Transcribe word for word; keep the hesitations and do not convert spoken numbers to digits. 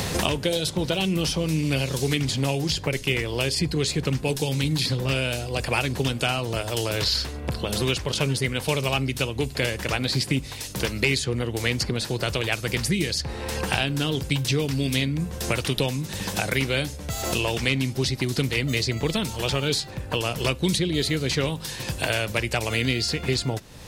El que escoltaran no són arguments nous perquè la situació tampoc, o almenys la, la que varen comentar la, les, les dues persones, diguem-ne, fora de l'àmbit de la CUP que, que van assistir, també són arguments que hem escoltat al llarg d'aquests dies. En el pitjor moment per tothom arriba l'augment impositiu també més important. Aleshores, la, la conciliació d'això eh, veritablement és, és molt